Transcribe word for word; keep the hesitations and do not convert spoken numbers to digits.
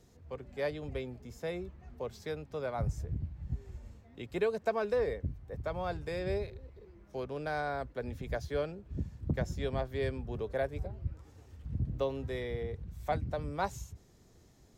porque hay un veintiséis por ciento de avance. Y creo que estamos al debe, estamos al debe por una planificación que ha sido más bien burocrática, donde faltan más